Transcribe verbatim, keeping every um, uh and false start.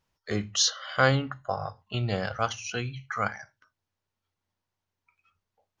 its hind paw in a rusty trap.